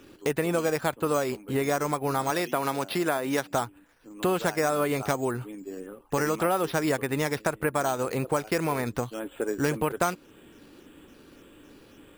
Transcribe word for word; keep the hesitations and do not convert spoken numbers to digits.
he tenido que dejar todo ahí. Llegué a Roma con una maleta, una mochila y ya está. Todo se ha quedado ahí en Kabul. Por el otro lado sabía que tenía que estar preparado en cualquier momento. Lo importante